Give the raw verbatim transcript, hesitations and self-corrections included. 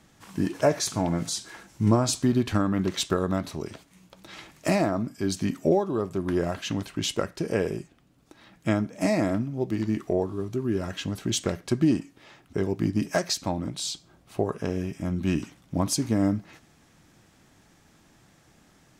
The exponents must be determined experimentally. M is the order of the reaction with respect to A, and N will be the order of the reaction with respect to B. They will be the exponents for A and B. Once again,